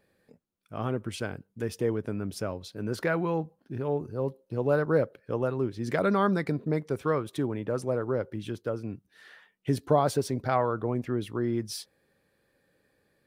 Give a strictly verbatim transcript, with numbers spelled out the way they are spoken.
A hundred percent. They stay within themselves. And this guy will, he'll, he'll, he'll let it rip. He'll let it loose. He's got an arm that can make the throws too. When he does let it rip, he just doesn't, his processing power going through his reads.